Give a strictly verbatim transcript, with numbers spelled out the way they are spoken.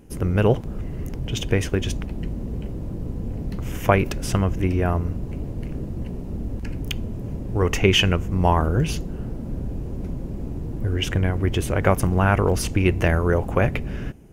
the middle, just to basically just fight some of the um, rotation of Mars. We're just gonna, we just, I got some lateral speed there real quick.